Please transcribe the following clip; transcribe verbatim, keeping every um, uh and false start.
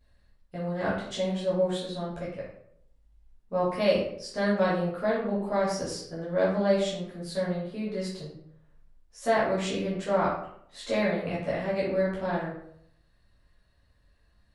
and went out to change the horses on picket. While Kate, stunned by the incredible crisis and the revelation concerning Hugh Diston, sat where she had dropped, staring at the agate-ware platter.